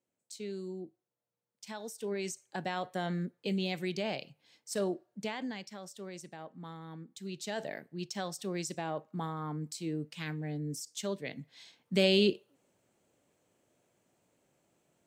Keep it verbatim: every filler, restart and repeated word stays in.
to tell stories about them in the everyday. So Dad and I tell stories about mom to each other. We tell stories about mom to Cameron's children. They